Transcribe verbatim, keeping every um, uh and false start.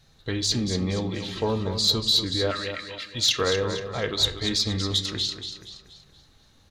Pacing the newly formed subsidiary Israel Aerospace Industries.